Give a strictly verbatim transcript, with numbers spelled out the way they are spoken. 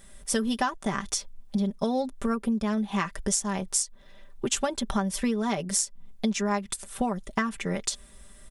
So he got that, and an old broken-down hack besides, which went upon three legs, and dragged the fourth after it.